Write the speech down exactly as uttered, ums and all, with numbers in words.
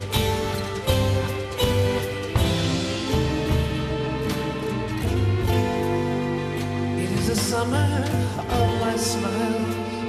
It is the summer of my smiles,